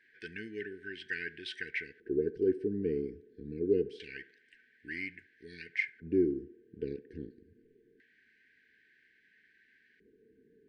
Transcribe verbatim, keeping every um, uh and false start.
The New Woodworker's Guide to SketchUp directly from me on my website, read watch do dot com.